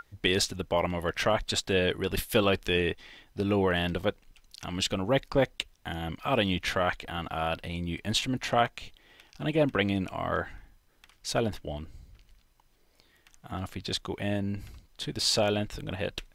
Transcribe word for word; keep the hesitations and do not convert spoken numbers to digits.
base at the bottom of our track just to really fill out the, the lower end of it. I'm just going to right click, um, add a new track and add a new instrument track, and again bring in our Sylenth one. And if we just go in to the Sylenth, I'm going to hit